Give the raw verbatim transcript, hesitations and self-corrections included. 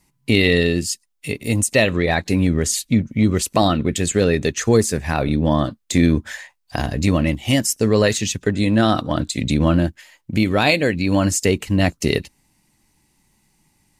is instead of reacting, you res- you you respond, which is really the choice of how you want to. Uh, do you want to enhance the relationship or do you not want to? Do you want to be right or do you want to stay connected?